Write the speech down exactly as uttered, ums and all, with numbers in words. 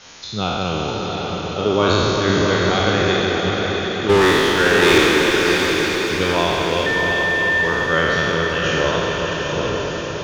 It's not, I don't know. Otherwise, they're, they're not going to get the glorious gray to go off, off, off, or perhaps even show off.